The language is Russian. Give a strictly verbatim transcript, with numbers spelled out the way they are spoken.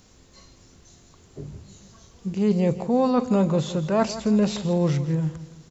гинеколог на государственной службе